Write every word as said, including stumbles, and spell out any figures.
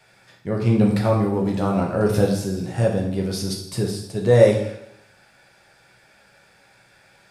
Your kingdom come, your will be done on earth as it is in heaven. Give us this today